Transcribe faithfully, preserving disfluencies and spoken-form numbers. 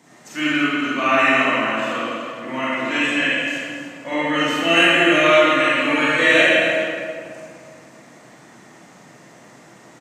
through the, the body and arm. So you want to position it over the spine of your dog and then go ahead